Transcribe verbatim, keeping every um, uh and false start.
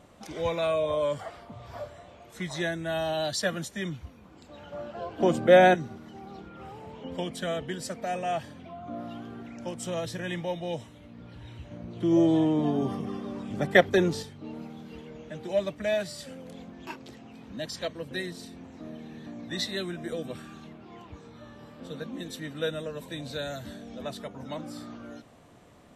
To all our Fijian uh, Sevens team, Coach Ben, Coach uh, Bill Satala, Coach uh, Cyril Mbombo, to the captains, and to all the players. Next couple of days, this year will be over. So that means we've learned a lot of things uh, the last couple of months.